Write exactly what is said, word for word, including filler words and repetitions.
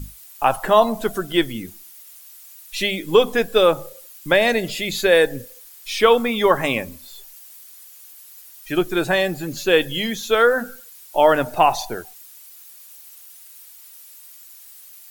I've come to forgive you." She looked at the man and she said, "Show me your hands." She looked at his hands and said, "You, sir, are an imposter."